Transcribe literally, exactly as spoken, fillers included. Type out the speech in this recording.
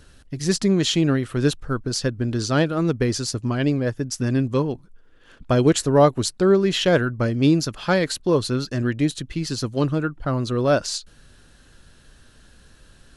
Existing machinery for this purpose had been designed on the basis of mining methods then in vogue, by which the rock was thoroughly shattered by means of high explosives and reduced to pieces of one hundred pounds or less.